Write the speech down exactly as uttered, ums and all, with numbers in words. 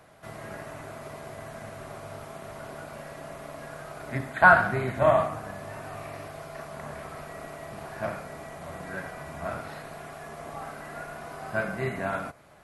इच्छा देह सर्जे जान